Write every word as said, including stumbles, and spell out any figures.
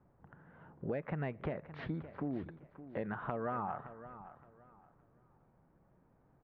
Where can I get cheap food in Harare?